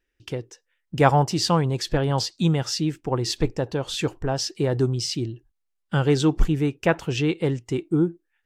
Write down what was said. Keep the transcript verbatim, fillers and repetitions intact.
garantissant une expérience immersive pour les spectateurs sur place et à domicile. Un réseau privé quatre G L T E